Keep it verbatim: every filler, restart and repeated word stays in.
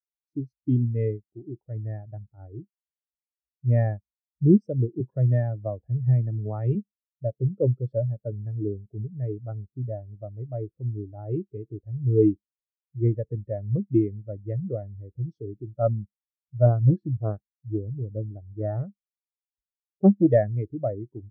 Suspilne của Ukraine đăng tải. Nga, nước xâm lược Ukraine vào tháng hai năm ngoái, đã tấn công cơ sở hạ tầng năng lượng của nước này bằng phi đạn và máy bay không người lái kể từ tháng mười, gây ra tình trạng mất điện và gián đoạn hệ thống sưởi trung tâm và nước sinh hoạt giữa mùa đông lạnh giá. Các phi đạn ngày thứ Bảy cũng